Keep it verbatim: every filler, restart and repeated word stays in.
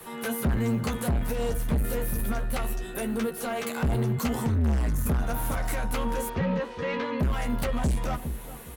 Das an den guter Witz, bis es ist mal tough, wenn du mit Zeig einem Kuchen backst. Motherfucker, du bist in der Szene nur ein dummer Stoff.